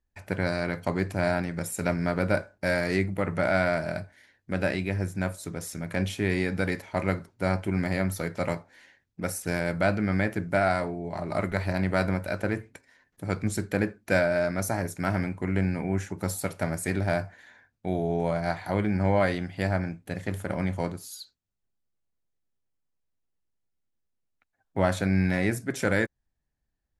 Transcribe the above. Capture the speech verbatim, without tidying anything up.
تحت ر- رقابتها يعني. بس لما بدأ آه، يكبر بقى، بدأ يجهز نفسه، بس ما كانش يقدر يتحرك ضدها طول ما هي مسيطرة. بس آه، بعد ما ماتت بقى، وعلى الأرجح يعني بعد ما اتقتلت، تحتمس التالت آه، مسح اسمها من كل النقوش وكسر تماثيلها، وحاول إن هو يمحيها من التاريخ الفرعوني خالص. وعشان يثبت شرعية